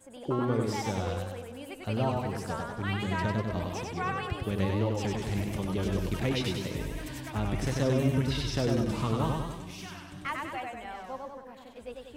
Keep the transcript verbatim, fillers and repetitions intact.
Almost sad, a laughing stock when you turn up parts of Europe where they're not so dependent on the own occupation thing, uh, because they're so British, so hung up.